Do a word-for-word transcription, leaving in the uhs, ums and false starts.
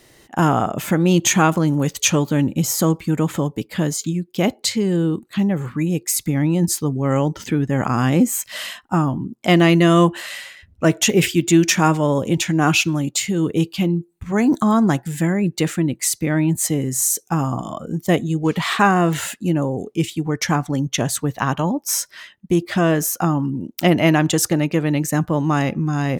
uh, for me, traveling with children is so beautiful because you get to kind of re-experience the world through their eyes. Um, and I know, like, if you do travel internationally too, it can bring on like very different experiences uh, that you would have, you know, if you were traveling just with adults. Because, um, and and I'm just going to give an example. My my